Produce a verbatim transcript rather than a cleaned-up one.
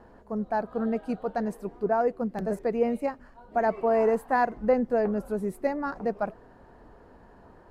contar con un equipo tan estructurado y con tanta experiencia para poder estar dentro de nuestro sistema de partida.